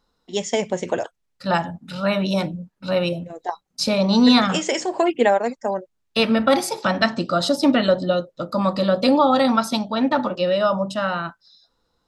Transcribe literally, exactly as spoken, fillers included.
y ese después psicología. Claro, re bien, re bien. Pero está. Che, niña, Es, es un hobby que la verdad que está bueno. eh, me parece fantástico. Yo siempre lo, lo- como que lo tengo ahora más en cuenta porque veo a mucha,